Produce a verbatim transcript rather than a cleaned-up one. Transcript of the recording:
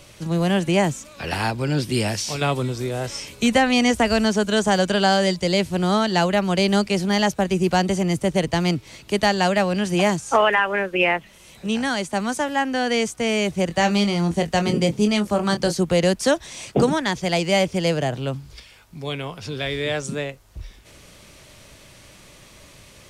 Muy buenos días. Hola, buenos días. Hola, buenos días. Y también está con nosotros al otro lado del teléfono Laura Moreno, que es una de las participantes en este certamen. ¿Qué tal, Laura? Buenos días. Hola, buenos días. Nino, estamos hablando de este certamen, un certamen de cine en formato Super ocho. ¿Cómo nace la idea de celebrarlo? Bueno, la idea es de...